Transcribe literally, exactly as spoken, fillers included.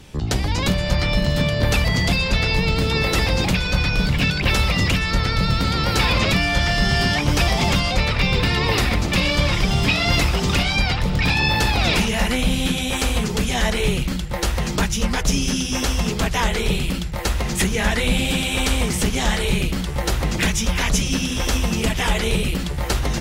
Sayare, sayare, kaji kaji, atare.